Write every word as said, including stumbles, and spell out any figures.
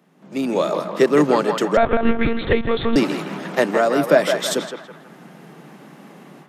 Meanwhile, Hitler wanted to rapidly reinstate Mussolini and rally fascists.